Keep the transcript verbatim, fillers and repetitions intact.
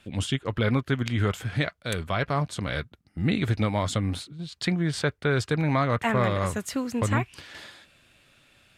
musik, og blandt andet det, vi lige hørte her, uh, Vibe Out, som er et mega fedt nummer, som tænkte vi satte uh, stemningen meget godt for... Jamen altså, tusind for tak.